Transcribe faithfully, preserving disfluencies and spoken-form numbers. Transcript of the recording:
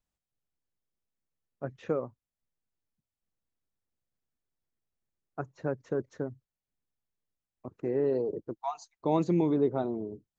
अच्छा अच्छा अच्छा अच्छा। ओके। तो कौन सी कौन सी मूवी दिखानी है?